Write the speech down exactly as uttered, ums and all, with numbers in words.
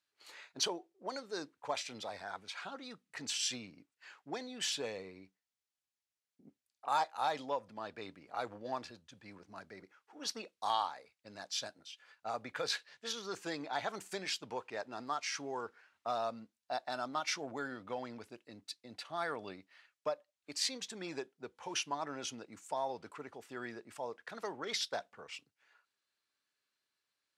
And so one of the questions I have is, how do you conceive when you say, I, I loved my baby, I wanted to be with my baby? Who is the I in that sentence? Uh, because this is the thing, I haven't finished the book yet, and I'm not sure, um, and I'm not sure where you're going with it in, entirely, but it seems to me that the postmodernism that you followed, the critical theory that you followed, kind of erased that person.